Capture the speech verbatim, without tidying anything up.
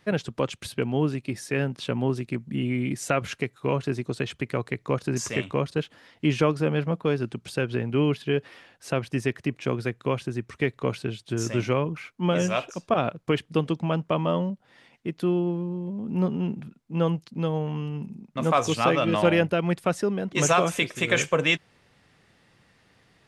tu podes perceber música e sentes a música e, e sabes o que é que gostas e consegues explicar o que é que gostas e porque é que gostas, e jogos é a mesma coisa, tu percebes a indústria, sabes dizer que tipo de jogos é que gostas e porque é que gostas de, dos jogos, mas opá, depois dão-te o comando para a mão e tu não, não, não, não, não fazes te consegues nada, não... orientar muito facilmente. Exato, mas gostas, ficas perdido.